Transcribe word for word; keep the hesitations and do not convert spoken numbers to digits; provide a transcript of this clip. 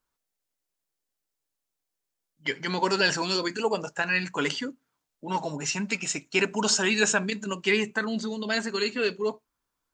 Yo, yo me acuerdo del segundo capítulo cuando están en el colegio, uno como que siente que se quiere puro salir de ese ambiente, no quiere estar un segundo más en ese colegio de puro